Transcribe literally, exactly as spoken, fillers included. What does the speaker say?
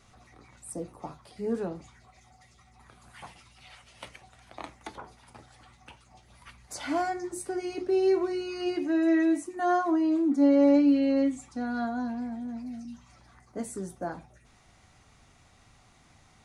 Sei quakiru. Ten sleepy weavers, knowing day is done. This is the